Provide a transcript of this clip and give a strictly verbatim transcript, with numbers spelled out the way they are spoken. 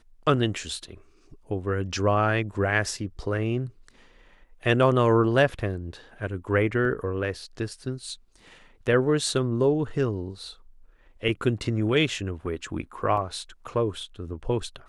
uninteresting over a dry, grassy plain, and on our left hand, at a greater or less distance, there were some low hills, a continuation of which we crossed close to the posta.